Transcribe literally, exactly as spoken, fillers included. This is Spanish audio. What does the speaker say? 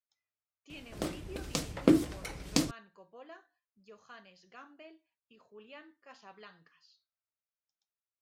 Tiene un vídeo dirigido por Roman Coppola, Johannes Gamble y Julian Casablancas.